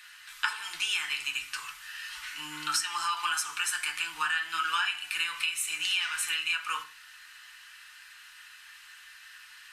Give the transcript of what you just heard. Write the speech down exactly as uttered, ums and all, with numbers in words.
Hay un día del director. Nos hemos dado con la sorpresa que acá en Huaral no lo hay y creo que ese día va a ser el día pro